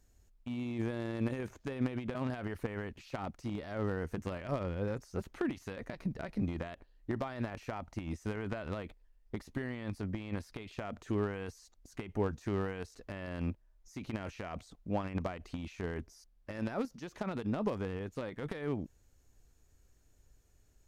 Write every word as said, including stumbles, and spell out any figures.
even if they maybe don't have your favorite shop tee ever, if it's like, oh, that's that's pretty sick, I can I can do that. You're buying that shop tee, so there's that like experience of being a skate shop tourist, skateboard tourist, and seeking out shops, wanting to buy T-shirts, and that was just kind of the nub of it. It's like, okay,